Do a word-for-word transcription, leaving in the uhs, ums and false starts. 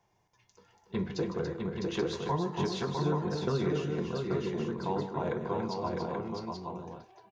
In particular, in Chip's former conservative affiliation was partially recalled by opponents on the left.